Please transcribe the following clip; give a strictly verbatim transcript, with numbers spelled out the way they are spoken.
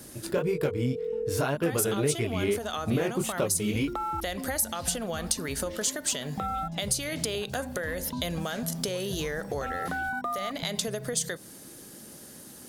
कभी कभी जायके बदलने के लिए मैं कुछ तब्दीली। Then press option one to refill prescription. Enter your date of birth and month, day, year, order. Then enter the prescription.